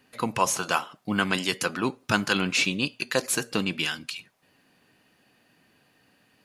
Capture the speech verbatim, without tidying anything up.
È composta da una maglietta blu, pantaloncini e calzettoni bianchi.